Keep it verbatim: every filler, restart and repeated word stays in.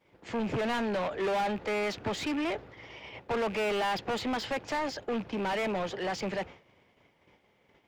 funcionando lo antes posible, por lo que en las próximas fechas ultimaremos las infracciones